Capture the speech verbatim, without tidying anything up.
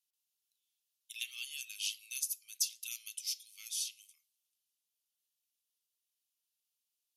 Il est marié à la gymnaste Matilda Matuszkowa-Szynowa.